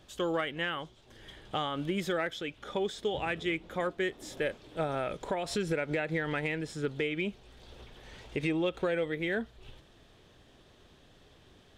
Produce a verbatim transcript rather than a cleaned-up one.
store right now. Um, these are actually Coastal I J carpets, that uh, crosses that I've got here in my hand. This is a baby. If you look right over here,